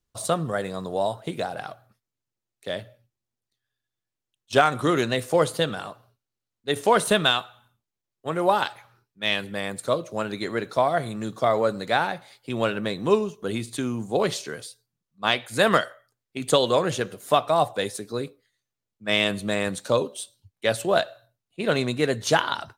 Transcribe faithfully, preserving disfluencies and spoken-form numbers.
some writing on the wall. He got out. Okay. John Gruden, they forced him out. They forced him out. Wonder why. Man's man's coach wanted to get rid of Carr. He knew Carr wasn't the guy. He wanted to make moves, but he's too boisterous. Mike Zimmer, he told ownership to fuck off, basically. Man's man's coach. Guess what? He don't even get a job.